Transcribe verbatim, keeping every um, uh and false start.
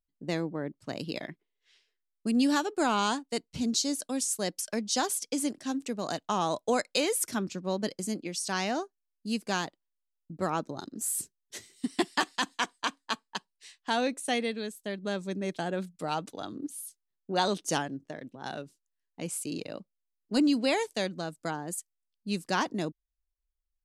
their wordplay here. When you have a bra that pinches or slips or just isn't comfortable at all, or is comfortable but isn't your style, you've got problems. How excited was Third Love when they thought of problems? Well done, Third Love. I see you. When you wear Third Love bras, you've got no